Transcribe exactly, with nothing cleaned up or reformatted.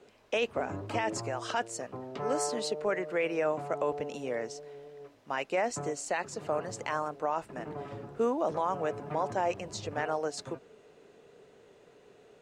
A C R A, Catskill, Hudson, listener-supported radio for open ears. My guest is saxophonist Alan Brofman, who, along with multi-instrumentalist Cooper